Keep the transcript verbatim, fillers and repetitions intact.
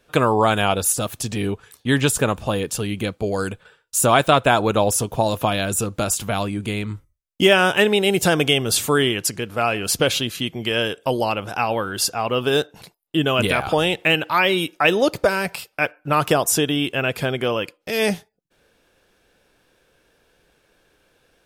going to run out of stuff to do. You're just going to play it till you get bored. So I thought that would also qualify as a best value game. Yeah, I mean, anytime a game is free, it's a good value, especially if you can get a lot of hours out of it, you know, at yeah. that point. And I, I look back at Knockout City and I kind of go like, eh.